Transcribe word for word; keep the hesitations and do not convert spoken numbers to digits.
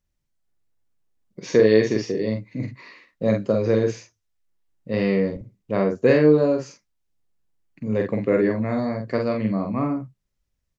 Sí, sí, sí. Entonces, eh, las deudas, le compraría una casa a mi mamá,